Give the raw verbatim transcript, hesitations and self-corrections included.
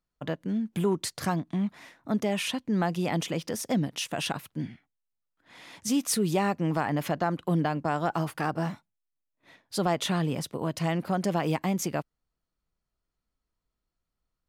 Blut tranken und der Schattenmagie ein schlechtes Image verschafften. Sie zu jagen war eine verdammt undankbare Aufgabe. Soweit Charlie es beurteilen konnte, war ihr einziger